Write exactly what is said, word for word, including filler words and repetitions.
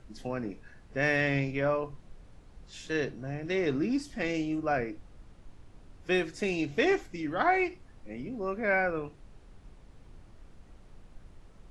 twenty. Dang, yo. Shit, man. They at least paying you like fifteen fifty, right? And you look at them.